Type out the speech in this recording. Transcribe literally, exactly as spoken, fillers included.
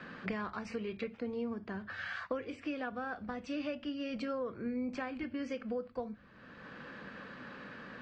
क्या आइसोलेटेड तो नहीं होता। और इसके अलावा बात यह है कि ये जो चाइल्ड अब्यूज़ एक बहुत कॉम